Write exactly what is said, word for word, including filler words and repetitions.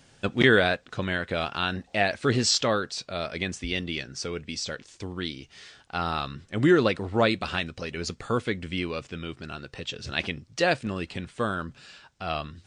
We were at Comerica on at, for his start uh, against the Indians, so it would be start three. Um, and we were like right behind the plate. It was a perfect view of the movement on the pitches. And I can definitely confirm um,